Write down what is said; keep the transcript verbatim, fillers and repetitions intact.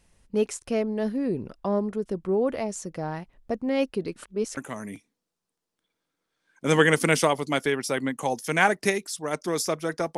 Next came Nahum, armed with a broad assegai, but naked. Carney. And then we're going to finish off with my favorite segment called Fanatic Takes, where I throw a subject up